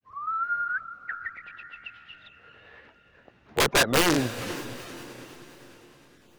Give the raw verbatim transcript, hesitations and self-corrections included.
What that means